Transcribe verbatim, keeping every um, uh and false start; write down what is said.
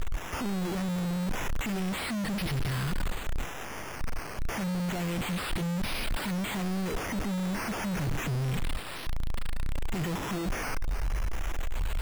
후원은 그의 상급이로다. 전문가의 자식은 장사의 흑음을 헛은 것을 이렇고